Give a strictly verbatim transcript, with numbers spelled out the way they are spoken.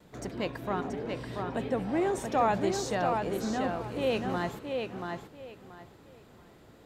to pick from, to pick from. But the real star of this show is no pig, my pig, my pig.